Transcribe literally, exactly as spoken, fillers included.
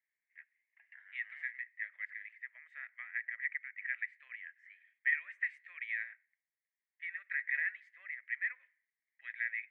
Y entonces, me, ¿te acuerdas que me dijiste? Vamos a, va, a, habría que platicar la historia. Sí. Pero esta historia tiene otra gran historia. Primero, pues la de